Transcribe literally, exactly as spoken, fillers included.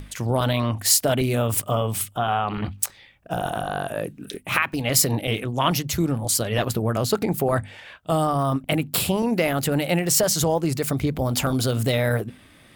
running study of of um, uh, happiness and a longitudinal study. That was the word I was looking for. Um, and it came down to, and it, and it assesses all these different people in terms of their